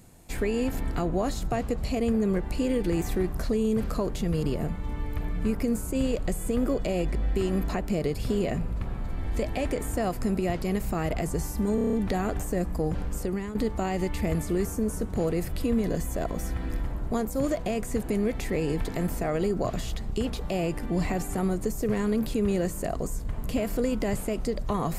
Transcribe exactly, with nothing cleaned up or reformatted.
Retrieved are washed by pipetting them repeatedly through clean culture media. You can see a single egg being pipetted here. The egg itself can be identified as a small dark circle surrounded by the translucent supportive cumulus cells. Once all the eggs have been retrieved and thoroughly washed, each egg will have some of the surrounding cumulus cells carefully dissected off